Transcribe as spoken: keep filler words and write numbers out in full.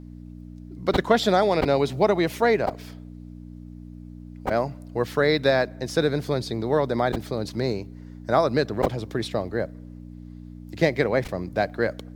But the question I want to know is, what are we afraid of? Well, we're afraid that instead of influencing the world, they might influence me. And I'll admit, the world has a pretty strong grip. You can't get away from that grip.